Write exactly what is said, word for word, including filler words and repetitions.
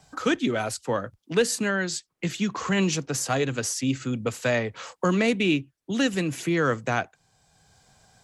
could you ask for? Listeners, if you cringe at the sight of a seafood buffet, or maybe live in fear of that